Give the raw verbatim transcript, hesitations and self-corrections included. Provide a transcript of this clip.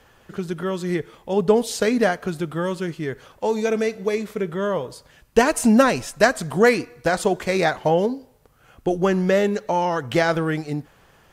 because the girls are here. Oh, don't say that because the girls are here. Oh, you got to make way for the girls. That's nice. That's great. That's okay at home. But when men are gathering in